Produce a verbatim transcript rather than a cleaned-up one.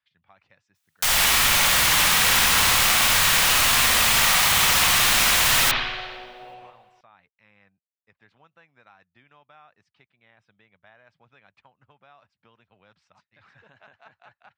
Christian podcast is the greatest. On site, and if there's one thing that I do know about, it's kicking ass and being a badass. One thing I don't know about is building a website.